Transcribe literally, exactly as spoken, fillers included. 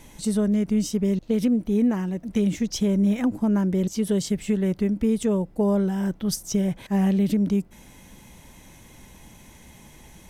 지조 내든 시베 레짐디 나라 덴슈 체니 엠코남벨 지조 십슈 레든 비조 고라 두스제 레짐디